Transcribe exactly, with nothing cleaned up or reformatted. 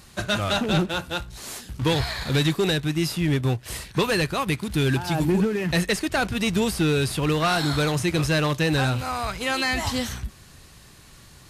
Bon, bah du coup on est un peu déçus, mais bon. Bon bah d'accord, bah écoute, euh, le petit ah, Gougou. Est-ce que t'as un peu des doses euh, sur Laura à nous balancer comme ça à l'antenne? Ah non, il en a un pire.